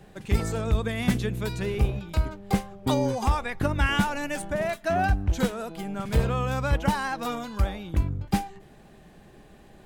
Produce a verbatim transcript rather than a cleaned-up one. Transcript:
A case of engine fatigue. Old Harvey come out in his pickup truck in the middle of a driving rain.